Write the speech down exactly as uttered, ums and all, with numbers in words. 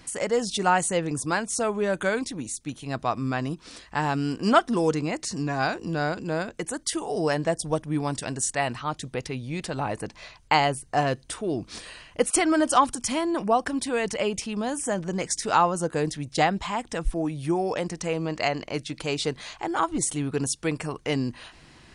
It is July Savings Month, so we are going to be speaking about money. Um, not lauding it, no, no, no. It's a tool, and that's what we want to understand, how to better utilize it as a tool. It's ten minutes after ten. Welcome to it, A-Teamers. And the next two hours are going to be jam-packed for your entertainment and education. And obviously, we're going to sprinkle in